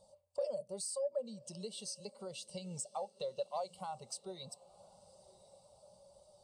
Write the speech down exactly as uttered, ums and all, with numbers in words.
wait a minute, there's so many delicious licorice things out there that I can't experience.